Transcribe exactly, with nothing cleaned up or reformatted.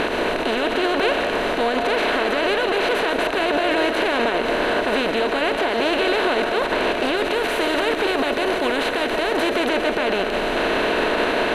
ইউটিউবে পঞ্চাশ হাজারেরও বেশি সাবস্ক্রাইবার রয়েছে আমার। ভিডিও করা চালিয়ে গেলে হয়তো ইউটিউব সিলভার প্লে বাটন পুরস্কারটা জিতে যেতে পারি।